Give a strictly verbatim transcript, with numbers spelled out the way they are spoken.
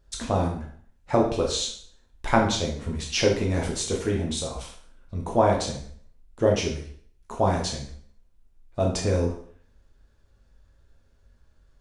Clown, helpless, panting from his choking efforts to free himself, and quieting, gradually quieting, until